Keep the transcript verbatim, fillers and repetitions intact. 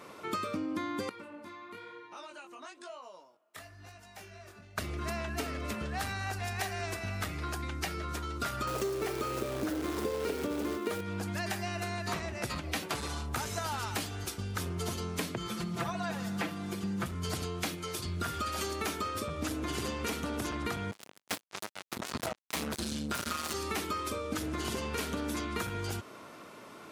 Vamos a flamenco.